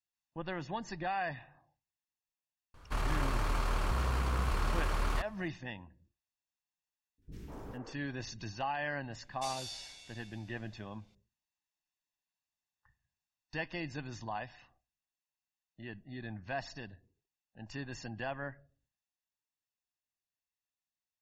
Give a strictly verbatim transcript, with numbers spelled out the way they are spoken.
Well, there was once a guy who put everything into this desire and this cause that had been given to him. Decades of his life, he had, he had invested into this endeavor.